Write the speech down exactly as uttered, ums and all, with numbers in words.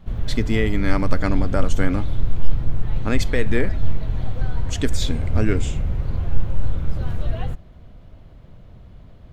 Και τι έγινε άμα τα κάνω μαντάρα στο ένα. Αν έχεις πέντε, σκέφτεσαι αλλιώς.